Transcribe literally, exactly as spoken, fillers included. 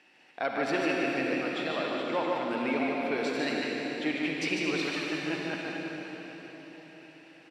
Our Brazilian defender Marcelo was dropped from the Lyon first team due to continuous